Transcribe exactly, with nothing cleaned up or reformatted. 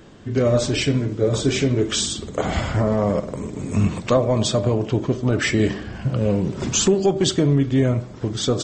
და ასე შემდეგ და ასე შემდეგ ტავანის საფეხბურთო ქვეყნებში სრულყოფისკენ მიდიან, როდესაც